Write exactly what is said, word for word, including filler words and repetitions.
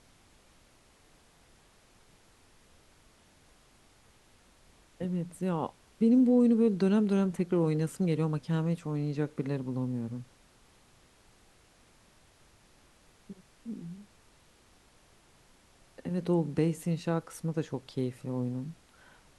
Evet ya, benim bu oyunu böyle dönem dönem tekrar oynasım geliyor ama kendime hiç oynayacak birileri bulamıyorum. Hı hı. Evet, o base inşa kısmı da çok keyifli oyunun.